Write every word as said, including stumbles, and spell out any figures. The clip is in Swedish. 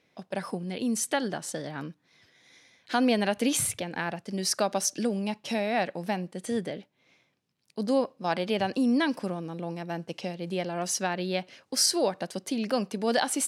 operationer inställda, säger han. Han menar att risken är att det nu skapas långa köer och väntetider. Och då var det redan innan coronan långa vänteköer i delar av Sverige och svårt att få tillgång till både assistent